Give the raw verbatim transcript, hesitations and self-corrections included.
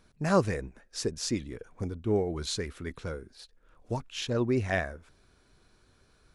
"Now then," said Celia, when the door was safely closed, "what shall we have?"